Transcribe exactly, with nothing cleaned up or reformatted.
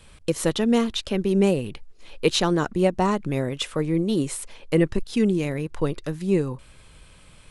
If such a match can be made, it shall not be a bad marriage for your niece in a pecuniary point of view.